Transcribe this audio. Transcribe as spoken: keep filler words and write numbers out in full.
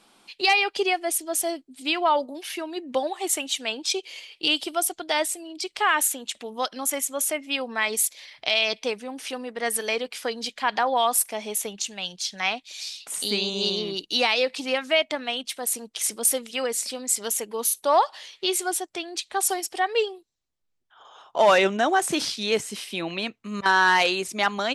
E aí eu queria ver se você viu algum filme bom recentemente e que você pudesse me indicar, assim, tipo, vo- não sei se você viu, mas é, teve um filme brasileiro que foi indicado ao Oscar recentemente, né? Sim. E, e aí eu queria ver também, tipo assim, que se você viu esse filme, se você gostou e se você tem indicações pra mim. Ó, eu não assisti esse filme, mas minha mãe